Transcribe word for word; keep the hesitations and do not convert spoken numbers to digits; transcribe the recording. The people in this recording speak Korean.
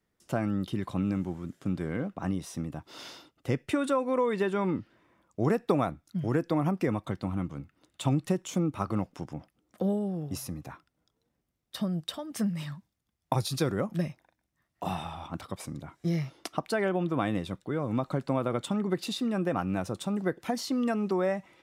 비슷한 길 걷는 부분, 분들 많이 있습니다. 대표적으로 이제 좀 오랫동안, 음. 오랫동안 함께 음악 활동하는 분, 정태춘, 박은옥 부부 오. 있습니다. 전 처음 듣네요. 아, 진짜로요? 네. 아, 안타깝습니다. 예. 합작 앨범도 많이 내셨고요. 음악 활동하다가 천구백칠십 년대 만나서 천구백팔십 년도에